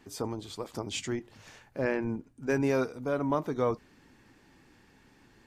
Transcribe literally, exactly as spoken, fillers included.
Someone just left on the street. And then the, uh, about a month ago,